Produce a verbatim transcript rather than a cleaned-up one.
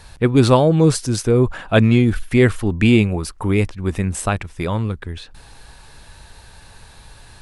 It was almost as though a new fearful being was created within sight of the onlookers.